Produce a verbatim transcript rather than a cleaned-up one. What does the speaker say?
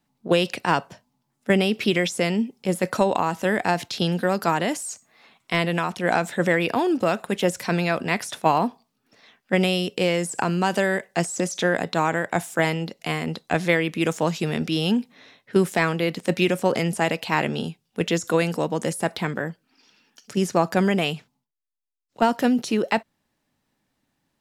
Wake Up. Renee Peterson is the co-author of Teen Girl Goddess and an author of her very own book, which is coming out next fall. Renee is a mother, a sister, a daughter, a friend, and a very beautiful human being who founded the Beautiful Inside Academy, which is going global this September. Please welcome Renee. Welcome to episode